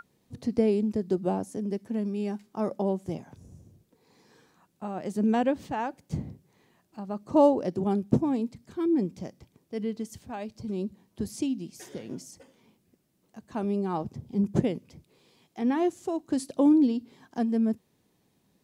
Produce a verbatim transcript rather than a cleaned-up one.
today in the Donbass and the Crimea are all there. Uh, as a matter of fact, Avakov at one point commented that it is frightening to see these things uh, coming out in print. And I focused only on the